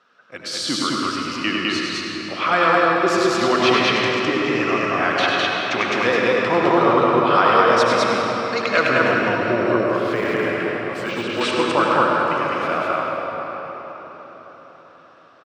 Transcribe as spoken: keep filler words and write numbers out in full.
and super easy news. Ohio, this is your chance to get in on the action. Join today, promo code Ohio S B. Make everyone more of a fan. Official sportsbook partner.